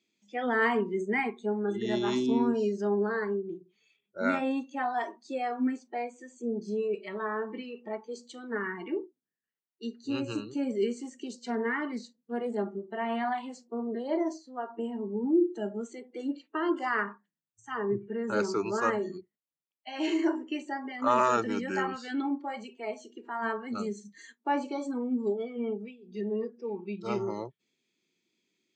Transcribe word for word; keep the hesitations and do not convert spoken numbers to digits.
que é lives, né? Que é umas Isso. gravações online. É. E aí que ela que é uma espécie assim de... Ela abre para questionário e que, uhum. esse, que esses questionários, por exemplo, para ela responder a sua pergunta, você tem que pagar, sabe? Por exemplo, Essa eu não sabia. É, eu fiquei sabendo Ai, outro dia eu tava Deus. vendo um podcast que falava ah. disso. Podcast não, um, um vídeo no YouTube de... Uhum.